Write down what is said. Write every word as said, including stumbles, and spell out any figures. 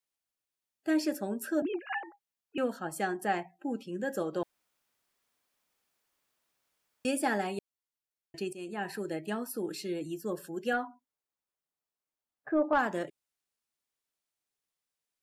但是从侧面又好像在不停地走动。接下来这件亚述的雕塑是一座浮雕，刻画的